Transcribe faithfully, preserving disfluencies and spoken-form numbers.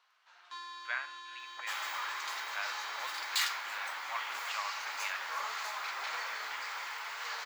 Van Leeuwen has also been on the model chart again.